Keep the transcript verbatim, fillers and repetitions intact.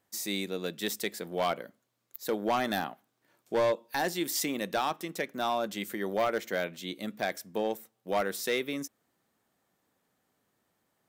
see the logistics of water. So why now? Well, as you've seen, adopting technology for your water strategy impacts both water savings